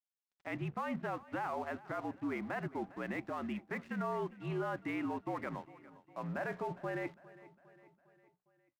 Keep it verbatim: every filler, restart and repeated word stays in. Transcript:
and he finds out Zhao has traveled to a medical clinic on the fictional Isla de los Órganos, a medical clinic